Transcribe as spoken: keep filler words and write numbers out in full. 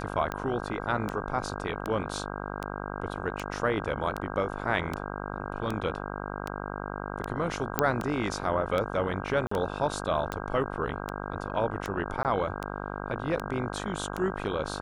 justify cruelty and rapacity at once, but a rich trader might be both hanged and plundered. The commercial grandees, however, though in general hostile to popery and to arbitrary power, had yet been too scrupulous